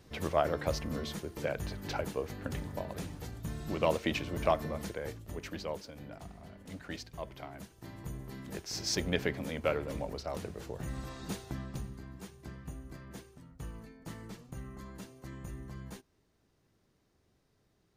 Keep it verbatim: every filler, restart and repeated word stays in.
to provide our customers with that type of printing quality with all the features we've talked about today, which results in uh, increased uptime. It's significantly better than what was out there before.